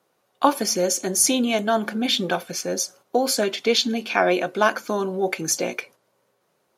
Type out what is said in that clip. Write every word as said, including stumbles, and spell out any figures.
Officers and senior non-commissioned officers also traditionally carry a blackthorn walking stick.